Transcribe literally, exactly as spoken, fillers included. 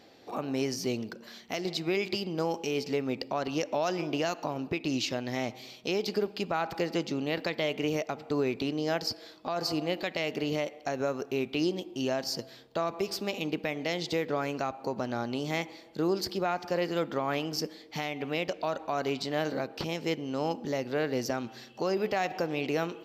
Amazing. Eligibility no age limit, और ये all India competition है। एज ग्रुप की बात करें तो जूनियर कैटेगरी है अप टू एटीन ईयर्स और सीनियर कैटेगरी है अबव एटीन ईयर्स। टॉपिक्स में इंडिपेंडेंस डे ड्राइंग आपको बनानी है। रूल्स की बात करें तो ड्राइंग्स हैंडमेड और ओरिजिनल रखें विद नो प्लेगरिज्म। कोई भी टाइप का मीडियम